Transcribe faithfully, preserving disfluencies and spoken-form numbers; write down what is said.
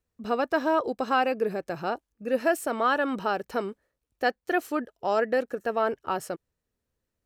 भवतः उपाहारगृहतः गृहसमारम्भार्थं तत्र food order कृतवान् आसम्।